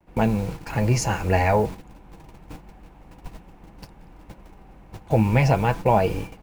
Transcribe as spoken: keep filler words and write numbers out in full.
มันครั้งที่สามแล้วผมไม่สามารถปล่อย